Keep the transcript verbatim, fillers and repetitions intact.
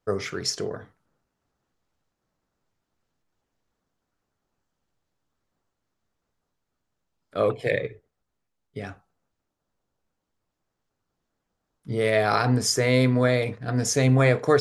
grocery store. Okay. Yeah. Yeah, I'm the same way. I'm the same way. Of course,